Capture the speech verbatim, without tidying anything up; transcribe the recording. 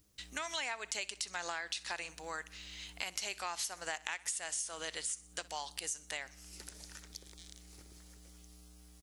Normally I would take it to my large cutting board and take off some of that excess so that it's, the bulk isn't there.